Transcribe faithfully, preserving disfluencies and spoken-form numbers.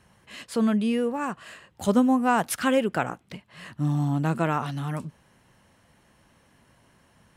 その理由は子供が疲れるからって。うん、だからあのあの